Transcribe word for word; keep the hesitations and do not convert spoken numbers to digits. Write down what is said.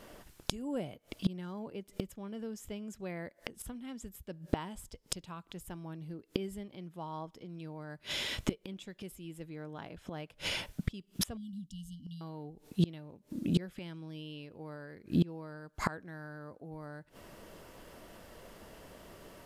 do it. You know, it's, it's one of those things where sometimes it's the best to talk to someone who isn't involved in your, the intricacies of your life. Like pe- someone who doesn't know, you know, your family or your partner or